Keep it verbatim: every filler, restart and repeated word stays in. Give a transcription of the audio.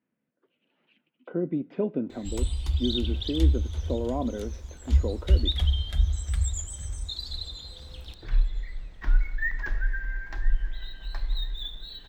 Kirby Tilt and Tumble uses a series of accelerometers to control Kirby.